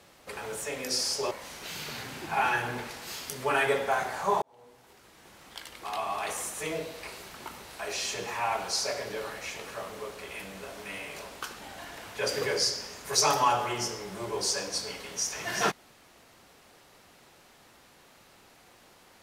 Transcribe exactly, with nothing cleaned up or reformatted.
kind of thing is slow. And when I get back home, uh, I think I should have a second generation Chromebook in the mail. Just because, for some odd reason, Google sends me these things.